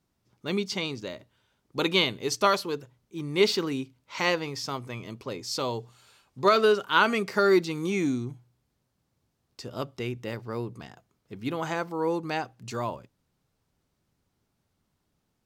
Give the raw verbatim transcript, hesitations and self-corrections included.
Let me change that. But again, it starts with initially having something in place. So, brothers, I'm encouraging you to update that roadmap. If you don't have a roadmap, draw it.